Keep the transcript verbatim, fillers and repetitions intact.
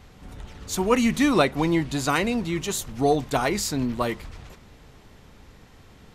So what do you do? Like, when you're designing, do you just roll dice and, like...